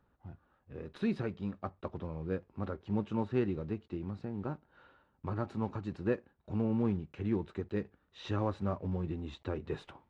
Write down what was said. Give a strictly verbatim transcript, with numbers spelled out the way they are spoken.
はい、えー、つい最近あったことなので、まだ気持ちの整理ができていませんが、真夏の果実でこの思いにけりをつけて幸せな思い出にしたいですと。